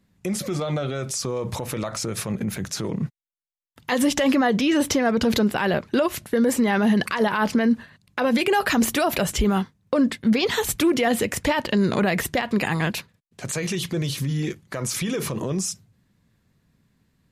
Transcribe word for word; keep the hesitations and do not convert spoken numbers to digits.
insbesondere zur Prophylaxe von Infektionen? Also ich denke mal, dieses Thema betrifft uns alle. Luft, wir müssen ja immerhin alle atmen. Aber wie genau kamst du auf das Thema? Und wen hast du dir als Expertin oder Experten geangelt? Tatsächlich bin ich wie ganz viele von uns